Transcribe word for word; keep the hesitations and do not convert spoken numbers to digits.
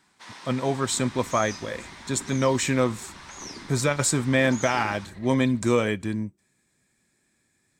an oversimplified way. Just the notion of possessive man bad, woman good, and